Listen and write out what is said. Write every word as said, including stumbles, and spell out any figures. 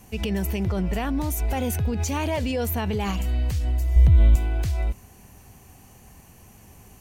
De que nos encontramos para escuchar a Dios hablar.